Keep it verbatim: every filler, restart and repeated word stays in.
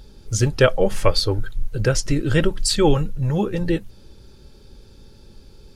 sind der Auffassung, dass die Reduktion nur in den